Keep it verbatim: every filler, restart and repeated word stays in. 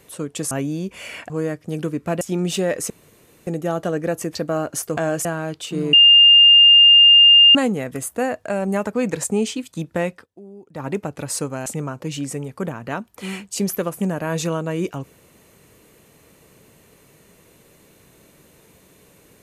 co česají, jak někdo vypadá. Tím, že si neděláte legraci třeba z toho či... Méně, vy jste uh, měla takový drsnější vtípek u Dády Patrasové. Vlastně máte žízeň jako Dáda, mm. čím jste vlastně narážela na její alkohol.